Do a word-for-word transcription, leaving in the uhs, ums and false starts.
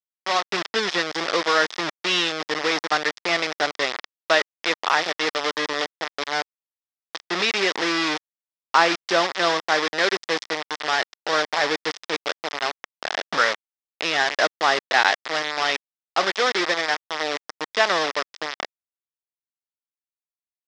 draw conclusions and overarching themes and ways of understanding something. But if I had the ability to look something up immediately, I don't know if I would notice those things as much, or if I would just take what someone else said right. and apply that when, like, a majority of international relations in general works in